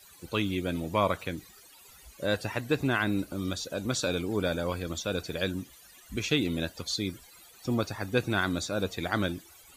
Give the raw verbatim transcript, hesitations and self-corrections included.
طيبا مباركا. تحدثنا عن المسألة الأولى لا وهي مسألة العلم بشيء من التفصيل، ثم تحدثنا عن مسألة العمل